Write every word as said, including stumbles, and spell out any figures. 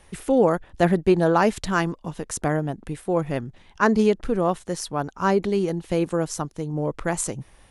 Before, there had been a lifetime of experiment before him, and he had put off this one idly in favour of something more pressing.